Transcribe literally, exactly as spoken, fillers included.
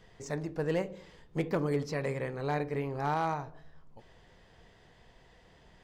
சந்திப்பதிலே மிக்க மகிழ்ச்சி அடைகிறேன். நல்லா இருக்கிறீங்களா?